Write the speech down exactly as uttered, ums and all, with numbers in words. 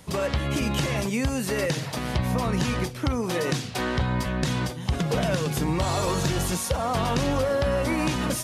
But he can't use it, if only he could prove it. Well, tomorrow's just a song away.